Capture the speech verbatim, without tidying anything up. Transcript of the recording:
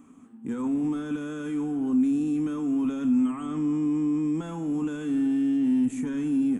يوم لا يغني مولى عن مولى شيئا